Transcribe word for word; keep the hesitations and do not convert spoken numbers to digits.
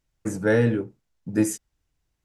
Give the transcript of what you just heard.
velho desse